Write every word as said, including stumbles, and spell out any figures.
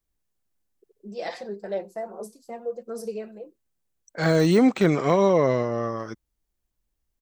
دي اخر الكلام. فاهم قصدي؟ فاهم وجهة نظري جايه منين؟ آه يمكن اه